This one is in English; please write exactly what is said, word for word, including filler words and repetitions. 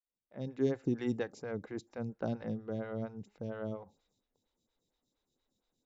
Andrea Fili, Dexter, Kristen Tan, and Brian Farrell.